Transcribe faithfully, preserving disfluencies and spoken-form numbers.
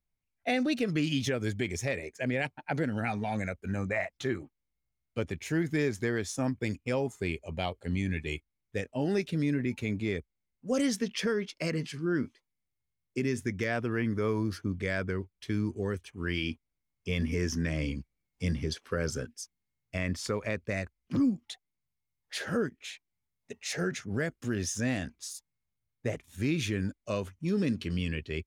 And we can be each other's biggest headaches. I mean, I, I've been around long enough to know that too. But the truth is there is something healthy about community that only community can give. What is the church at its root? It is the gathering those who gather two or three in his name, in his presence. And so at that root, church, the church represents that vision of human community